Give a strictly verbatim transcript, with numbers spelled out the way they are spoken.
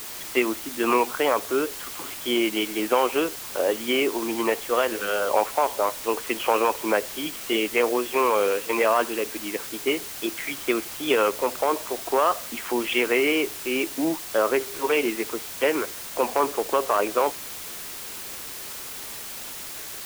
c'est aussi de montrer un peu tout, tout ce qui est les, les enjeux euh, liés au milieu naturel euh, en France. Hein. Donc c'est le changement climatique, c'est l'érosion euh, générale de la biodiversité, et puis c'est aussi euh, comprendre pourquoi il faut gérer et ou euh, restaurer les écosystèmes, comprendre pourquoi par exemple